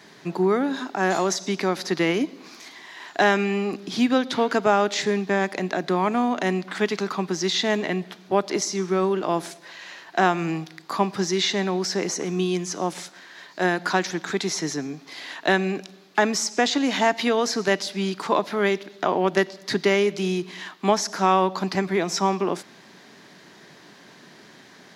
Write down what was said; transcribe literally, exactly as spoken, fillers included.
Gur, uh, our speaker of today. Um, he will talk about Schoenberg and Adorno and critical composition and what is the role of um, composition also as a means of uh, cultural criticism. Um, I'm especially happy also that we cooperate, or that today the Moscow Contemporary Ensemble of